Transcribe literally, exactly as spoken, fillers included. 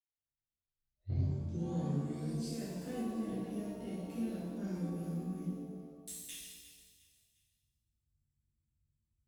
Rii acel ka itye ki adek ki lapar i wi angwen